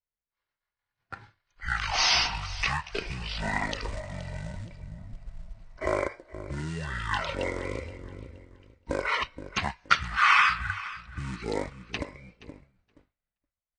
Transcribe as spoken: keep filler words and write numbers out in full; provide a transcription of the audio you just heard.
Il fut découvert le par Takeshi Iwata.